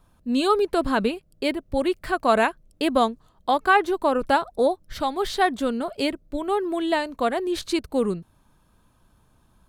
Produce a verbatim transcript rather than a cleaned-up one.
নিয়মিতভাবে এর পরীক্ষা করা এবং অকার্যকরতা ও সমস্যার জন্য এর পুনর্মূল্যায়ন করা নিশ্চিত করুন।